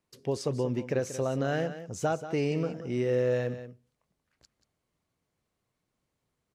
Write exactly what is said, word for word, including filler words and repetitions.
spôsobom vykreslené. Za tým je